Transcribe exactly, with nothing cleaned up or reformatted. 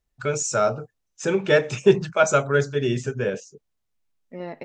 cansado, você não quer ter de passar por uma experiência dessa.